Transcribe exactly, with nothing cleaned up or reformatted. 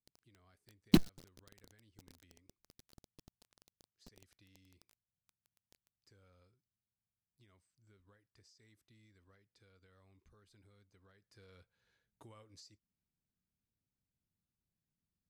you know, I think they have the right of any human being, safety, to, you know, the right to safety, the right to their own personhood, the right to go out and seek